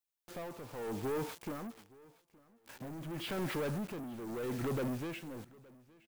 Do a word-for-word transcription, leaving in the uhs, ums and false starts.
out of our growth plan, and it will change radically the way globalization has